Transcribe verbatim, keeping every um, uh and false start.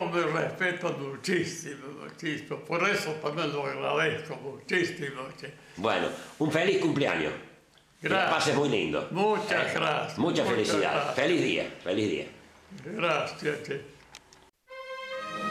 Me respeto muchísimo, muchísimo. Por eso también lo agradezco muchísimo. Bueno, un feliz cumpleaños. Gracias. Que la pases muy lindo. Muchas eh, gracias. Mucha felicidad. Feliz día, feliz día. Gracias.